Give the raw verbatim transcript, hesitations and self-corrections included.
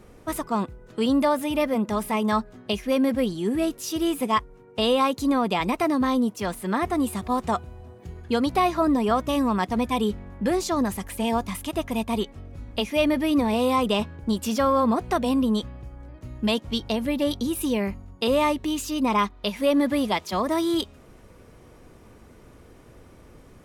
パソコン ウィンドウズイレブン 搭載の エフエムブイユーエイチ シリーズが エーアイ 機能であなたの毎日をスマートにサポート。読みたい本の要点をまとめたり、文章の作成を助けてくれたり、 エフエムブイ の エーアイ で日常をもっと便利に。 Make the everyday easier。 エーアイピーシー なら エフエムブイ がちょうどいい。